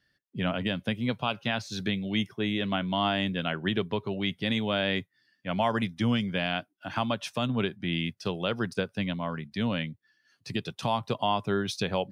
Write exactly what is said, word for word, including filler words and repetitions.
you know, again, thinking of podcasts as being weekly in my mind, and I read a book a week anyway, you know, I'm already doing that. How much fun would it be to leverage that thing I'm already doing to get to talk to authors, to help